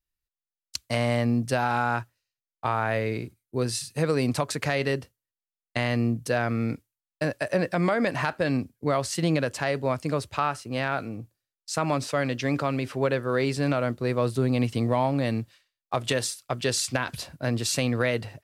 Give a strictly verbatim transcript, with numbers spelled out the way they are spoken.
and uh, I was heavily intoxicated, and um, a, a moment happened where I was sitting at a table. I think I was passing out, and someone's thrown a drink on me for whatever reason. I don't believe I was doing anything wrong, and I've just I've just snapped and just seen red,